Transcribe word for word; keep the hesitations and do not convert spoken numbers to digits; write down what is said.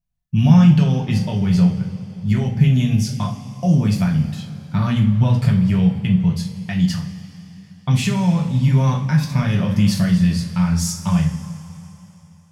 My door is always open. Your opinions are always valued, and I welcome your input anytime. I'm sure you are as tired of these phrases as I am.